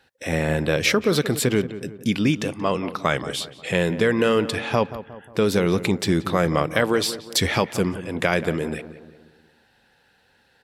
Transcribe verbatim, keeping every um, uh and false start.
And uh, Sherpas are considered elite mountain climbers, and they're known to help those that are looking to climb Mount Everest, to help them and guide them in the